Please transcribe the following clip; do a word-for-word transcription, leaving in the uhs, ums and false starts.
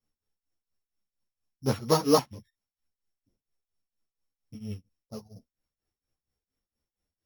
ده في البحر الأحمر. إمم. طب